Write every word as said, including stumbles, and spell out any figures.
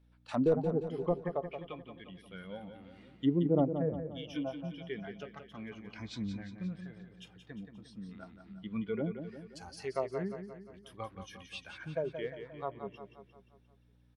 담배를 하루 두 갑배가 피우던 분들이 있어요. 이분들한테 이 주나 삼 주 뒤에 날짜 딱 정해주고 당신 이날 끊으세요. 절대 못 끊습니다. 이분들은 자, 세 갑을 두 갑으로 줄입시다. 한 달 뒤에 한 갑으로 줄입시다.